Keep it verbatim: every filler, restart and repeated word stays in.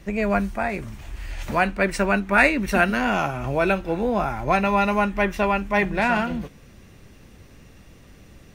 Sige, one five. one five sa one five. Sana walang kumuha. one na one na one five sa one five lang.